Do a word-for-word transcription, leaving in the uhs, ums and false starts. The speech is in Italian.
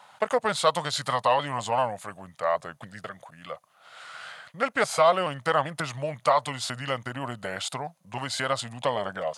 perché ho pensato che si trattava di una zona non frequentata e quindi tranquilla. Nel piazzale ho interamente smontato il sedile anteriore destro, dove si era seduta la ragazza.